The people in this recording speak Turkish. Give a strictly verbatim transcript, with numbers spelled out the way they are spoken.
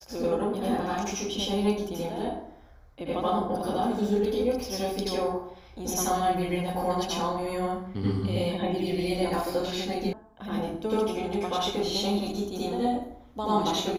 istiyorum. Yani ben küçük şehre gittiğimde e, bana o kadar huzurlu geliyor ki trafik yok, insanlar birbirine korna çalmıyor, e, hani birbiriyle laflaşına gibi. Hani dört günlük başka bir şehre gittiğimde bambaşka